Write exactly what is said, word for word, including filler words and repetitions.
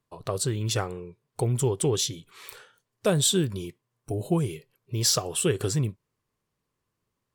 导致影响工作作息。但是你不会耶，你少睡，可是你